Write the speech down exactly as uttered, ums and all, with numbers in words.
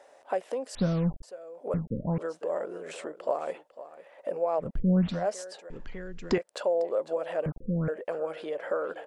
I think so, was the older brother's reply. And while the pair dressed, Dick told of what had occurred and what he had heard.